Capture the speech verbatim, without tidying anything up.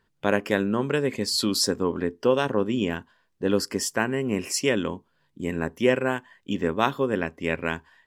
para que al nombre de Jesús se doble toda rodilla de los que están en el cielo y en la tierra y debajo de la tierra,